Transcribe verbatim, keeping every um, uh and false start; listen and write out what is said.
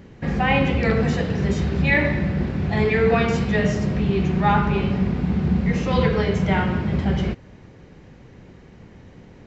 Find your push-up position here, and you're going to just be dropping your shoulder blades down and touching.